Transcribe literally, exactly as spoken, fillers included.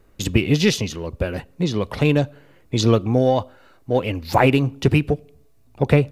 It, to be, it just needs to look better. It needs to look cleaner. It needs to look more, more inviting to people. Okay?